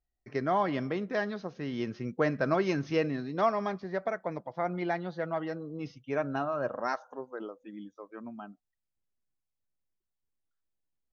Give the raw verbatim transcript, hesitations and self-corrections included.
Que no, y en veinte años así, y en cincuenta, no, y en cien, y no, no manches, ya para cuando pasaban mil años ya no había ni siquiera nada de rastros de la civilización humana.